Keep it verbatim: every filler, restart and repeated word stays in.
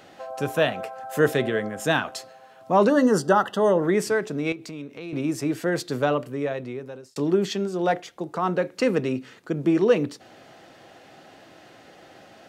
to thank for figuring this out. While doing his doctoral research in the eighteen eighties, he first developed the idea that a solution's electrical conductivity could be linked